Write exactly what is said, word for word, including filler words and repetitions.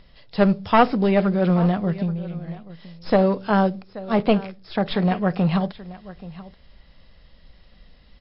to possibly ever go to a networking meeting. Right? So uh, I think structured networking helps.